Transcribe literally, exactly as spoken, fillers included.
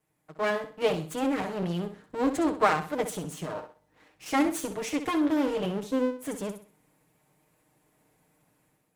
法官愿意接纳一名无助寡妇的请求，神岂不是更乐意聆听自己